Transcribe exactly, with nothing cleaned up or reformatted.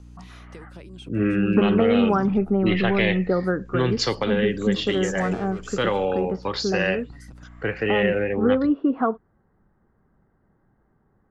The main one, his name was William Gilbert Grace, non so quale dei due sceglierei, però forse preferirei avere una. Really, he helped